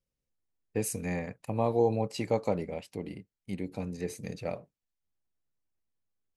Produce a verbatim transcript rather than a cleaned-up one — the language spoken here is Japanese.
ですね。卵持ち係が一人いる感じですね、じゃあ。